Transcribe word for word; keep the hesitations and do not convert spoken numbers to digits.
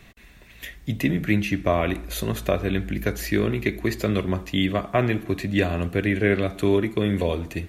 I temi principali sono state le implicazioni che questa normativa ha nel quotidiano per i relatori coinvolti.